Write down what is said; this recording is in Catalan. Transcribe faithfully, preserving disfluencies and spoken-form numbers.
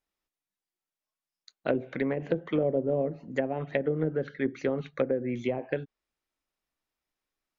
Els primers exploradors ja van fer unes descripcions paradisíaques del lloc.